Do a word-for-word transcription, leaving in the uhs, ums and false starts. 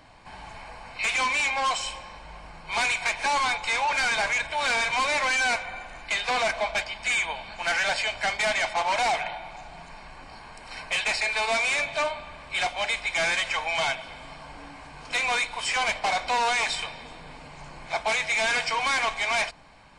Ellos mismos manifestaban que una de las virtudes del modelo era el dólar competitivo, una relación cambiaria favorable, el desendeudamiento y la política de derechos humanos. Tengo discusiones para todo eso. La política de derechos humanos, que no es